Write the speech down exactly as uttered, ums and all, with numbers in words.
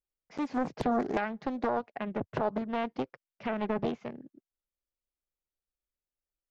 Access was through Langton Dock and the problematic Canada Basin.